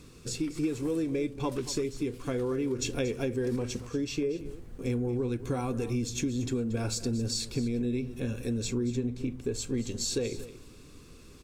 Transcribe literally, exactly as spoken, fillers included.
He, he has really made public safety a priority, which I, I very much appreciate, and we're really proud that he's choosing to invest in this community, uh, in this region, to keep this region safe.